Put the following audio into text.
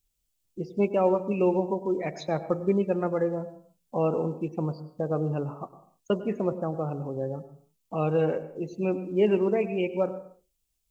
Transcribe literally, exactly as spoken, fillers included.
इसमें क्या होगा कि लोगों को कोई एक्स्ट्रा एफर्ट भी नहीं करना पड़ेगा, और उनकी समस्या का भी हल, सबकी समस्याओं का हल हो जाएगा। और इसमें ये ज़रूर है कि एक बार